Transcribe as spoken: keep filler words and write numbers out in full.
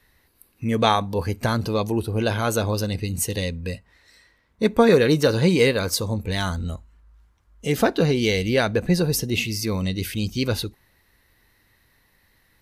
Mio babbo, che tanto aveva voluto quella casa, cosa ne penserebbe? E poi ho realizzato che ieri era il suo compleanno. E il fatto che ieri abbia preso questa decisione definitiva su